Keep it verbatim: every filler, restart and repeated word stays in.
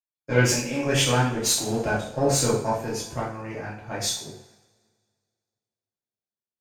There is an English language school that also offers primary and high school.